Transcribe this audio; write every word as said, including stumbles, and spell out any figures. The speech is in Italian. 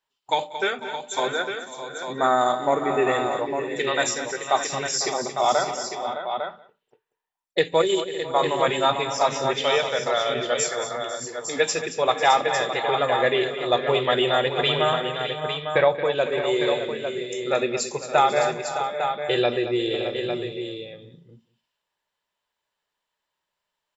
cotte, sode, ma morbide dentro, che non è sempre facilissimo da fare. E poi vanno marinate in salsa di soia per diverse ore. Invece tipo la carne, che quella magari la puoi marinare prima, però poi la devi, la devi scottare e la devi... E la devi